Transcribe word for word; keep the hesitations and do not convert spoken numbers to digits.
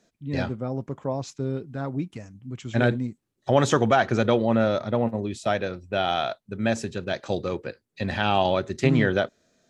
you know, yeah. develop across the, that weekend, which was and really I, neat. I want to circle back because I don't want to, I don't want to lose sight of the, the message of that cold open and how at the ten year, mm-hmm. that